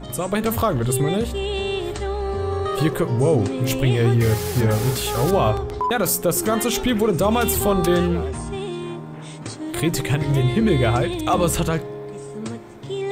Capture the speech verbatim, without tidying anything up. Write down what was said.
So, aber hinterfragen wir das mal nicht. Wir können, wow, wir springen ja hier, hier richtig, aua. Ja, das, das ganze Spiel wurde damals von den Kritikern in den Himmel gehypt, aber es hat halt